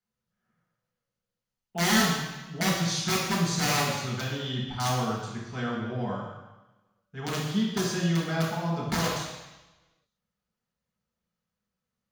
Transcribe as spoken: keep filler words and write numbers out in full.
Armed want to strip themselves of any power to declare war. They want to keep this N U M F on the books.